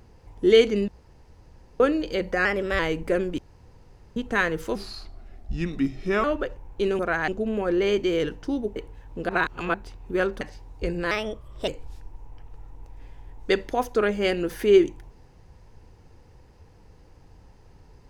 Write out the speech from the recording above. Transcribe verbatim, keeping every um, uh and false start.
leydi woni e daane maayi Gambia hitaani fof yimɓe heewɓe ina ngora gummo leyɗeele tuubuɓe ngara amat weltade e naange he ɓe poftoro heen no feewi